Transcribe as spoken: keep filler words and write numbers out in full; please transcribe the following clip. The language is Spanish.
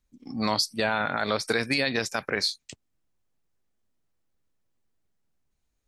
Nos, ya a los tres días ya está preso.